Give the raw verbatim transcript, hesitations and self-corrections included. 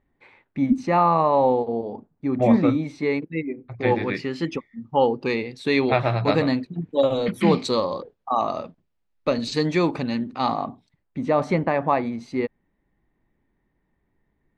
比较有距陌生。离一些，因为我我其对对对，实是九零后，对，所以我哈哈哈我可哈。能看的作者呃本身就可能啊、呃比较现代化一些。